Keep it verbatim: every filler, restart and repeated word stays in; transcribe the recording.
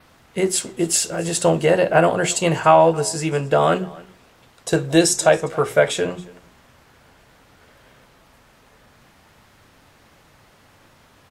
It's, it's, I just don't get it. I don't understand how this is even done to this type of perfection.